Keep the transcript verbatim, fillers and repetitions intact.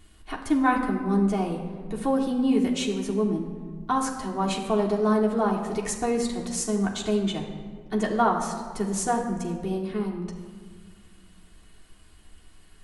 Captain Rackham one day, before he knew that she was a woman, asked her why she followed a line of life that exposed her to so much danger, and at last to the certainty of being hanged.